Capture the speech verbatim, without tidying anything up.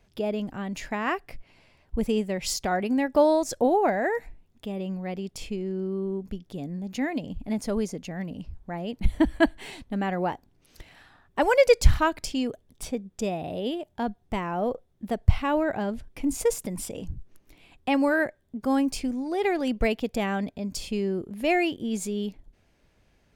getting on track with either starting their goals or getting ready to begin the journey. And it's always a journey, right? No matter what. I wanted to talk to you today about the power of consistency. And we're going to literally break it down into very easy